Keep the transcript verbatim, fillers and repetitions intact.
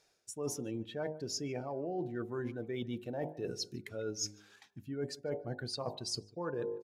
listening, check to see how old your version of A D Connect is, because if you expect Microsoft to support it